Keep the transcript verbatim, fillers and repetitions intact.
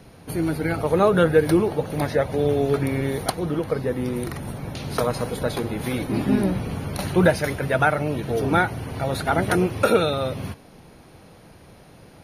Mas Rian, aku kenal dari dari dulu waktu masih aku di aku dulu kerja di salah satu stasiun T V. Hmm. Itu udah sering kerja bareng gitu. Cuma kalau sekarang kan